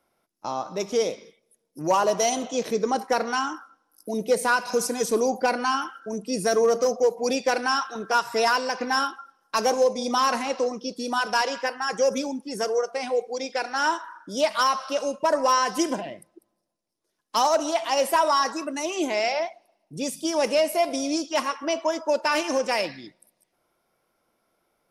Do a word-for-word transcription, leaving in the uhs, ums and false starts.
देखिए, वालिदैन की खिदमत करना, उनके साथ हुस्न सलूक करना, उनकी ज़रूरतों को पूरी करना, उनका ख्याल रखना, अगर वो बीमार हैं तो उनकी तीमारदारी करना, जो भी उनकी ज़रूरतें हैं वो पूरी करना, ये आपके ऊपर वाजिब है। और ये ऐसा वाजिब नहीं है जिसकी वजह से बीवी के हक में कोई कोताही हो जाएगी।